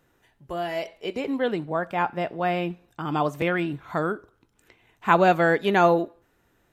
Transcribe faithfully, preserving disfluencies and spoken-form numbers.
But it didn't really work out that way. Um, I was very hurt. However, you know,